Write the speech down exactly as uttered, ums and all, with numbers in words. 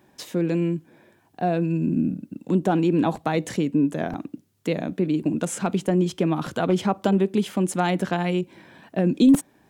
füllen ähm, und dann eben auch beitreten der, der Bewegung. Das habe ich dann nicht gemacht. Aber ich habe dann wirklich von zwei, drei ähm, Ins-